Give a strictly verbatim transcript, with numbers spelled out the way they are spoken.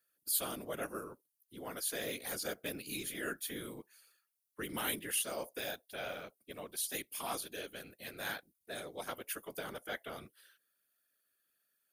sun, whatever you want to say. Has that been easier to remind yourself that, uh, you know, to stay positive and, and that, that will have a trickle down effect on